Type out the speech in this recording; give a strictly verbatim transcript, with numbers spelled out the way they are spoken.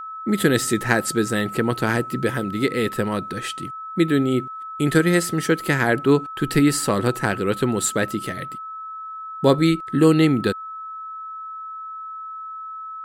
میتونستید حدس بزنید که ما تا حدی به همدیگه اعتماد داشتیم. میدونید اینطوری حس میشد که هر دو تو طی سالها تغییرات مثبتی کردیم. بابی لو نمیداد.